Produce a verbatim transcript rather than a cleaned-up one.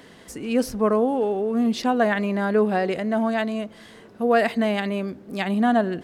يصبروا وإن شاء الله يعني ينالوها، لأنه يعني هو إحنا يعني يعني هنا